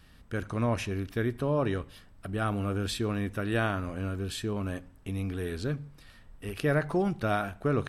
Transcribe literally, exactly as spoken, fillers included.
per conoscere il territorio. Abbiamo una versione in italiano e una versione in inglese, e che racconta quello